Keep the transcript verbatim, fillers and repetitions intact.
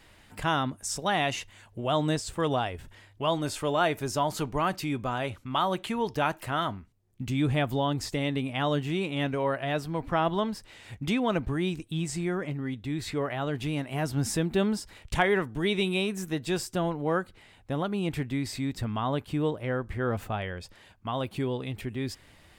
com slash wellness for life. Wellness for Life is also brought to you by molecule dot com. Do you have long-standing allergy and or asthma problems? Do you want to breathe easier and reduce your allergy and asthma symptoms? Tired of breathing aids that just don't work? Then let me introduce you to Molecule Air Purifiers. Molecule introduced